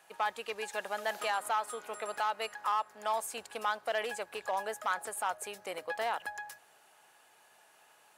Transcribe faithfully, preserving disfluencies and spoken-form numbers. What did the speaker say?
Party के बीच गठबंधन के आसार सूत्रों के मुताबिक आप नौ सीट की मांग पर अड़ी, जबकि कांग्रेस पांच से सात सीट देने को तैयार।